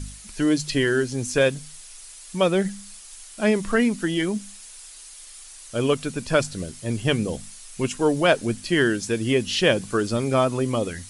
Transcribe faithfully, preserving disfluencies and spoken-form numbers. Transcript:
through his tears and said, "Mother, I am praying for you." I looked at the testament and hymnal, which were wet with tears that he had shed for his ungodly mother.